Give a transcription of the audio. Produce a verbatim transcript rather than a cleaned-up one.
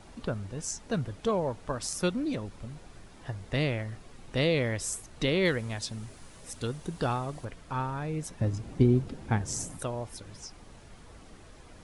He'd done this, then the door burst suddenly open, and there, there, staring at him, stood the dog with eyes as big as saucers.